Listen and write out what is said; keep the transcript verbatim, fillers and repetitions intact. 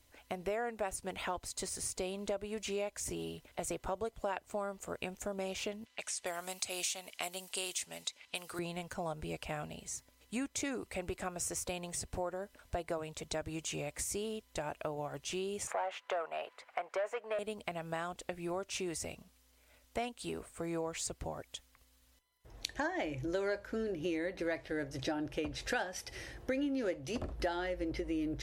and their investment helps to sustain W G X C as a public platform for information, experimentation, and engagement in Greene and Columbia counties. You too can become a sustaining supporter by going to W G X C dot org slash donate and designating an amount of your choosing. Thank you for your support. Hi, Laura Kuhn here, Director of the John Cage Trust, bringing you a deep dive into the